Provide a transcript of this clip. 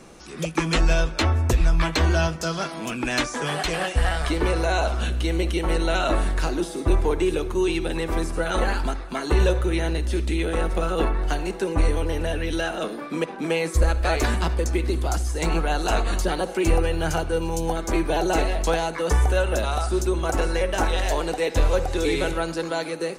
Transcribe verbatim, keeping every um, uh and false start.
Give me, give me love, then I'm out of love, tava wanna okay. Give me love, give me, give me love. Kalu sudu podi loku even if it's brown. Ma mali loku yane chuti yo ya pao. Hani tunge one na love. Me me step up, ape piti passing rala. Jana priya wenna hadamu api vela. Oya dostar sudu mata leda. On deta ottu even Ranjan wage de